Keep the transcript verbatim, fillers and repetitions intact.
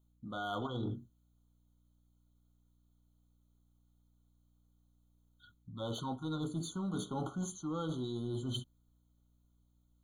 Bah ouais, bah je suis en pleine réflexion parce qu'en plus, tu vois, j'ai, je